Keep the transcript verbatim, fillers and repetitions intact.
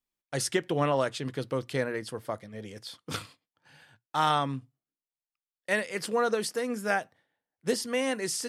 I skipped one election because both candidates were fucking idiots. um, and it's one of those things that this man is